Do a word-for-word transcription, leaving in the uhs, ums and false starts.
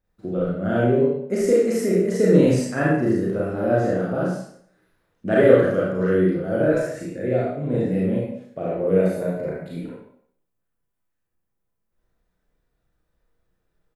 Super Mario. Ese, ese, ese mes antes de trasladarse a La Paz, daría lo que fuera por revivirlo. La verdad es que sí, daría un mes de M para volver a estar tranquilo.